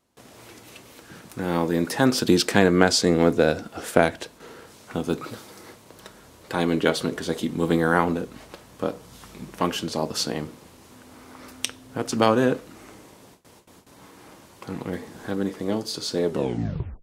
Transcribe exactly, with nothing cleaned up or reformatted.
Now the intensity is kind of messing with the effect of the time adjustment because I keep moving around it, but it functions all the same. That's about it. I don't really have anything else to say about it.